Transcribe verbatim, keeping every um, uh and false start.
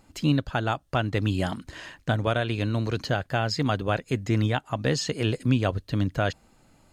bħala pandemija. Dan wara li n-numru ta' każi madwar id-dinja qabeż il-mija u tmintax